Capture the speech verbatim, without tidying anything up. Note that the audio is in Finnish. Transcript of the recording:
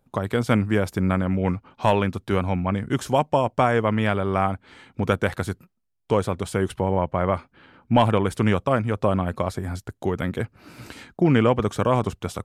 kaiken sen viestinnän ja muun hallintotyön homma, niin yksi vapaa päivä mielellään, mutta et ehkä sitten toisaalta, jos se yksi vapaa päivä mahdollistuu, niin jotain, jotain aikaa siihen sitten kuitenkin. Kunnille opetuksen rahoitus pitäisi olla